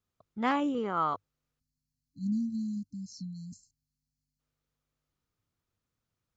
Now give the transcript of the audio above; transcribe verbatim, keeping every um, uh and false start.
ないよ。お願いいたします。